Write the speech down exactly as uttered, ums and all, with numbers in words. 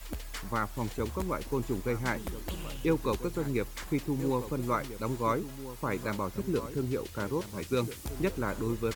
và phòng chống các loại côn trùng gây hại. Yêu cầu các doanh nghiệp khi thu mua phân loại, đóng gói phải đảm bảo chất lượng thương hiệu cà rốt Hải Dương, nhất là đối với